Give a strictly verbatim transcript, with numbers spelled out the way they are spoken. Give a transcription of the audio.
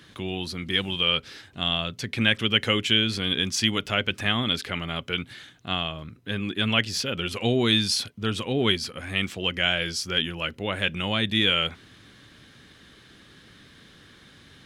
schools and be able to uh, to connect with the coaches and, and see what type of talent is coming up. And um, and and like you said, there's always there's always a handful of guys that you're like, boy, I had no idea